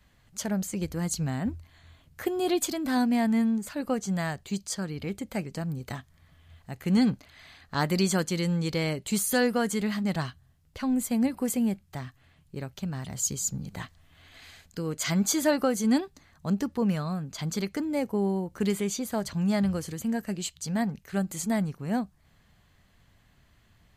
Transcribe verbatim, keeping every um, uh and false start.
처럼 쓰기도 하지만 큰일을 치른 다음에 하는 설거지나 뒤처리를 뜻하기도 합니다. 그는 아들이 저지른 일에 뒷설거지를 하느라 평생을 고생했다. 이렇게 말할 수 있습니다. 또 잔치 설거지는 언뜻 보면 잔치를 끝내고 그릇을 씻어 정리하는 것으로 생각하기 쉽지만 그런 뜻은 아니고요.